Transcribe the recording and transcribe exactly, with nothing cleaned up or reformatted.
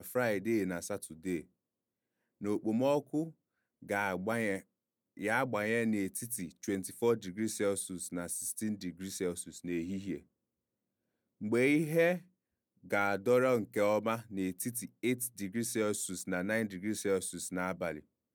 Fraịde na Satọde, na okpomọkụ ga-agbanye ya agbanye n'etiti twenty-four degrees Celsius na sixteen degrees Celsius n'ehihie, mgbe ihe ga-adọrọ nke ọma n'etiti eight degrees Celsius na nine degrees Celsius n'abalị.